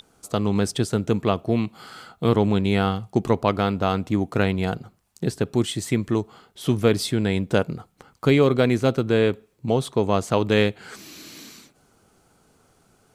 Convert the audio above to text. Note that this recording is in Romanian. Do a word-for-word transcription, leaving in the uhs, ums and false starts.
Asta numesc ce se întâmplă acum în România cu propaganda anti-ucrainiană. Este pur și simplu subversiune internă. Că e organizată de Moscova sau de